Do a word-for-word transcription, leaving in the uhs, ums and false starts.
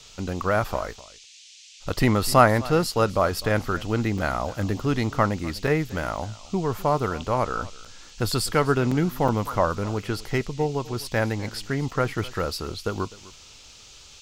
and graphite. A team of scientists led by Stanford's Wendy Mao and including Carnegie's Dave Mao, who were father and daughter, has discovered a new form of carbon which is capable of withstanding extreme pressure stresses that were